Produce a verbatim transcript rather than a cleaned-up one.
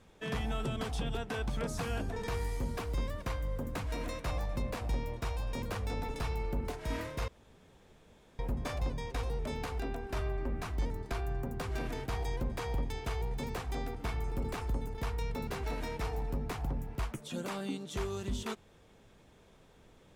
این آدم چقدر دپرسه. چرا اینجوری شد؟